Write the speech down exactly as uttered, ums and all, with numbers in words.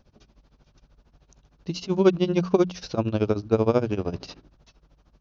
Ты сегодня не хочешь со мной разговаривать?